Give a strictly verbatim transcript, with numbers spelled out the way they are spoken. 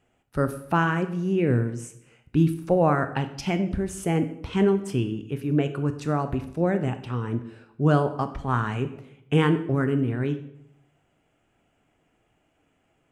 for five years before a ten percent penalty, if you make a withdrawal before that time, will apply, and ordinary